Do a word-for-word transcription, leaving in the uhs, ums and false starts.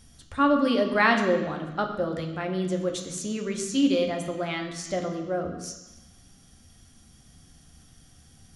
It's probably a gradual one of upbuilding by means of which the sea receded as the land steadily rose.